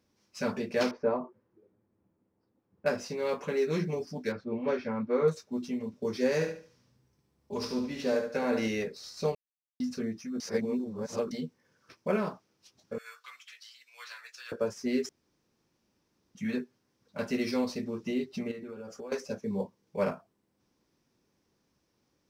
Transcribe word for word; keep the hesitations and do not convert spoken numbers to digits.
C'est impeccable ça. Ah, sinon après les autres, je m'en fous perso. Moi j'ai un boss, continue mon projet. Aujourd'hui j'ai atteint les cent vues sur YouTube, c'est bon, ça dit. Voilà. Euh, comme je te dis, moi j'ai un message à passer. Intelligence et beauté, tu mets les deux à la fois et ça fait moi. Voilà.